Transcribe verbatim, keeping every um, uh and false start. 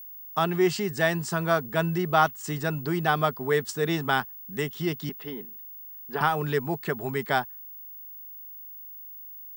अन्वेशी जैनसँग गन्दी बात सिजन दुई नामक वेब सिरिजमा देखिएकी थिइन्, जहाँ उनले मुख्य भूमिका